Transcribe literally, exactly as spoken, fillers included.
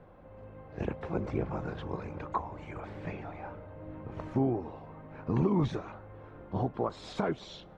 There are plenty of others willing to call you a failure, a fool, a loser, a hopeless souse.